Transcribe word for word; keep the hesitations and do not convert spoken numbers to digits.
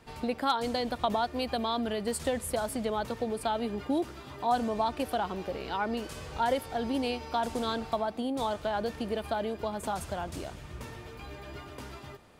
लिखा, आइंदा इंतखाबात में तमाम रजिस्टर्ड सियासी जमातों को मुसावी हुकूक और मौके फराहम करें। आर्मी आरिफ अलवी ने कारकुनान, खवातीन और क़यादत की गिरफ्तारियों को हसास करार दिया।